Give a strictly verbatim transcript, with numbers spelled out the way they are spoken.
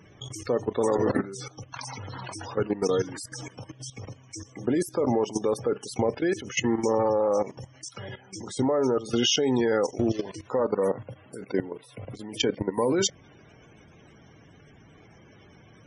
Так вот она выглядит. Входи миролист. Блистер можно достать, посмотреть. В общем, максимальное разрешение у кадра этой вот замечательной малышки